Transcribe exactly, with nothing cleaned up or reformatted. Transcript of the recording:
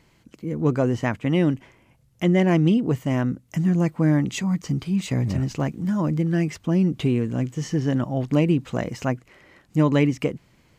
we'll go this afternoon. And then I meet with them, and they're like wearing shorts and T-shirts. Yeah. And it's like, no, didn't I explain to you? Like, this is an old lady place. Like, the old ladies get